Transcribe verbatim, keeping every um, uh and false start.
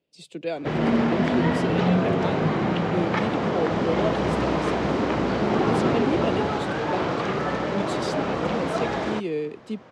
de studerende får indflydelse i det, at man vidtgår bedre distancer. Så alligevel ikke forstår, hvad man kan komme ud til snart. De, de